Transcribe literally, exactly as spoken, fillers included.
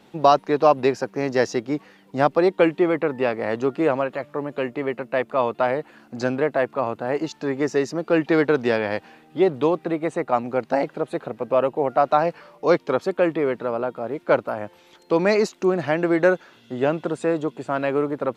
बात करें तो आप देख सकते हैं जैसे कि यहाँ पर एक कल्टीवेटर दिया गया है, जो कि हमारे ट्रैक्टर में कल्टीवेटर टाइप का होता है, जनरेटर टाइप का होता है। इस तरीके से इसमें कल्टीवेटर दिया गया है। ये दो तरीके से काम करता है, एक तरफ से खरपतवारों को हटाता है और एक तरफ से कल्टीवेटर वाला कार्य करता है। तो मैं इस टू इन हैंड वीडर यंत्र से जो किसान एग्रो की तरफ